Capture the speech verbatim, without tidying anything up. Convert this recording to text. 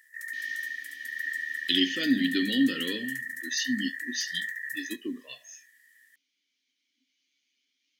Et les fans lui demandent alors de signer aussi des autographes.